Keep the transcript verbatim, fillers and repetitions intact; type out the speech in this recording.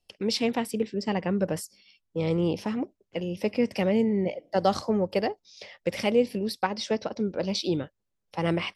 مش هينفع اسيب الفلوس على جنب بس. يعني فاهمه الفكره كمان ان التضخم وكده بتخلي الفلوس بعد شويه وقت ما بيبقالهاش قيمه. فانا